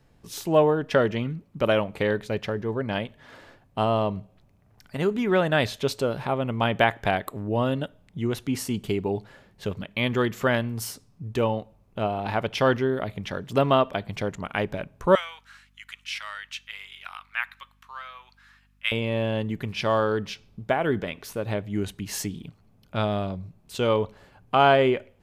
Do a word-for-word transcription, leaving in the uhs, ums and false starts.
slower charging, but I don't care because I charge overnight. Um, and it would be really nice just to have in my backpack one U S B C cable. So if my Android friends don't uh, have a charger, I can charge them up. I can charge my iPad Pro. You can charge a uh, MacBook Pro, and you can charge battery banks that have U S B C. Um, so I